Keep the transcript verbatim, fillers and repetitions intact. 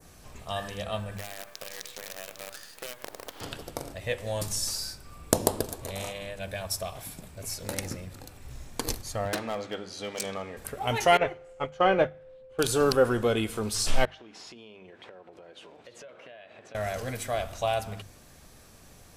on the on the guy up there straight ahead of us. I hit once, and I bounced off. That's amazing. Sorry, I'm not as good at zooming in on your. Tr- I'm trying to. I'm trying to preserve everybody from actually seeing your terrible dice rolls. It's okay. It's all right. We're gonna try a plasma.